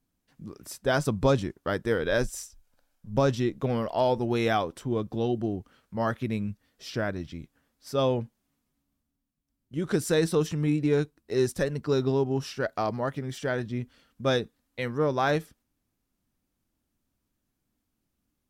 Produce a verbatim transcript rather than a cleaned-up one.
That's a budget right there. That's budget going all the way out to a global marketing strategy. So you could say social media is technically a global stra- uh, marketing strategy, but in real life,